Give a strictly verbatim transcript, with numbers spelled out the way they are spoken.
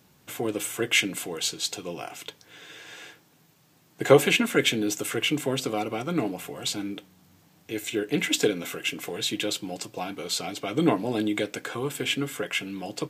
for the friction forces to the left. The coefficient of friction is the friction force divided by the normal force, and if you're interested in the friction force, you just multiply both sides by the normal, and you get the coefficient of friction multiplied